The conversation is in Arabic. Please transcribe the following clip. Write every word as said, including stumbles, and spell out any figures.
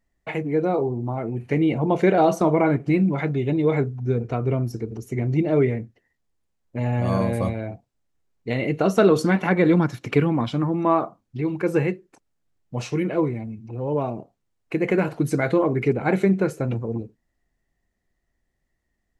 واحد كده ومع والتاني، هما فرقة أصلا عبارة عن اتنين، واحد بيغني وواحد بتاع درامز كده، بس جامدين قوي يعني. اه فاهم. آه يعني أنت أصلا لو سمعت حاجة اليوم هتفتكرهم، عشان هما ليهم كذا هيت مشهورين قوي يعني، اللي هو كده كده هتكون سمعتهم قبل كده. عارف أنت، استنى هقول لك.